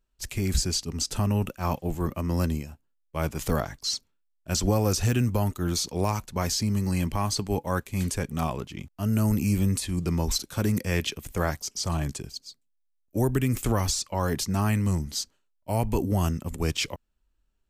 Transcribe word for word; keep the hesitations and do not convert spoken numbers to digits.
cave systems tunneled out over a millennia by the Thrax, as well as hidden bunkers locked by seemingly impossible arcane technology, unknown even to the most cutting edge of Thrax scientists. Orbiting thrusts are its nine moons, all but one of which are